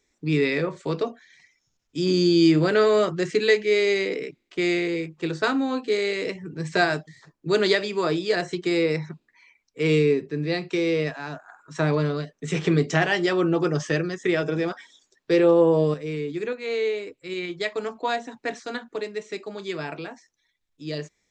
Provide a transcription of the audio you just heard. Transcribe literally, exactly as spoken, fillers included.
videos, fotos. Y bueno, decirle que, que, que los amo, que, o sea, bueno, ya vivo ahí, así que eh, tendrían que, ah, o sea, bueno, si es que me echaran ya por no conocerme, sería otro tema, pero eh, yo creo que eh, ya conozco a esas personas, por ende sé cómo llevarlas, y al